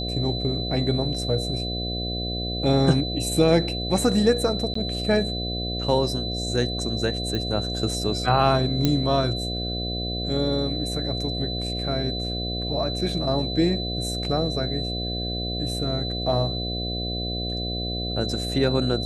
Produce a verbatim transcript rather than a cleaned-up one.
Konstantinopel eingenommen, das weiß ich. Ähm, ich sag, was war die letzte Antwortmöglichkeit? tausendsechsundsechzig nach Christus. Nein, niemals. Ähm, ich sag Antwortmöglichkeit. Boah, zwischen A und B, ist klar, sage ich. Ich sag A. Also vierhundert